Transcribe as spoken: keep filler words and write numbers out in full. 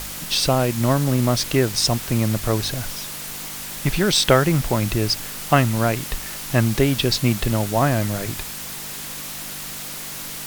Each side normally must give something in the process. If your starting point is, I'm right, and they just need to know why I'm right,